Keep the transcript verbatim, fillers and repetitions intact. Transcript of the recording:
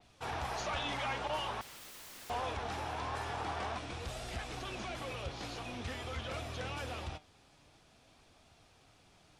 世界波，好 ，Captain Fabulous 神奇隊長謝拉特。